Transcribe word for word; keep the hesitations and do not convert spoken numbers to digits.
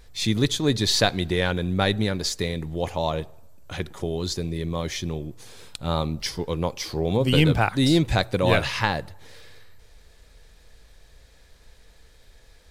She literally just sat me down and made me understand what I had caused and the emotional, um, tra- or not trauma, the but impact. The, the impact that yeah. I had had.